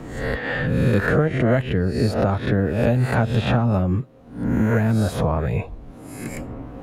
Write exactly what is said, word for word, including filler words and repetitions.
The current director is Doctor Venkatachalam Ramaswamy.